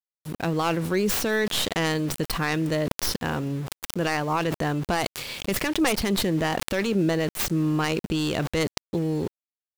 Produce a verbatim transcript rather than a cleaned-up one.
a lot of research and the time that um, that I allotted them. But it's come to my attention that thirty minutes might be a bit l-